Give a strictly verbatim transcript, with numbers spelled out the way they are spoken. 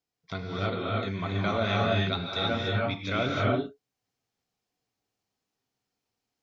rectangular enmarcada en cantera vitral